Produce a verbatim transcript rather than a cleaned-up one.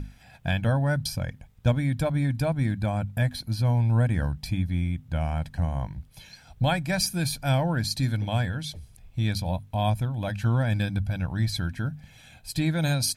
and our website, w w w dot x zone radio t v dot com. My guest this hour is Stephen Myers. He is an author, lecturer, and independent researcher. Stephen has